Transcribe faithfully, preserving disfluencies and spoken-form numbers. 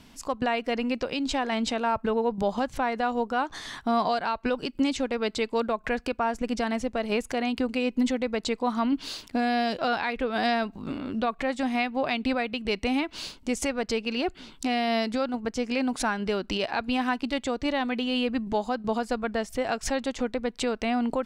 इसको अप्लाई करेंगे तो इंशाल्लाह इंशाल्लाह आप लोगों को बहुत फ़ायदा होगा। और आप लोग इतने छोटे बच्चे को डॉक्टर के पास लेके जाने से परहेज़ करें, क्योंकि इतने छोटे बच्चे को हम डॉक्टर जो हैं वो एंटीबायोटिक देते हैं जिससे बच्चे के लिए जो बच्चे के लिए नुकसानदेह होती है। अब यहाँ की जो चौथी रेमेडी है ये भी बहुत बहुत ज़बरदस्त है। अक्सर जो छोटे बच्चे होते हैं उनको